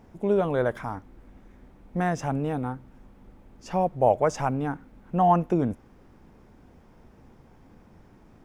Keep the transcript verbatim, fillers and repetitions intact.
ทุกเรื่องเลยแหละค่ะแม่ฉันเนี่ยนะชอบบอกว่าฉันเนี่ยนอนตื่น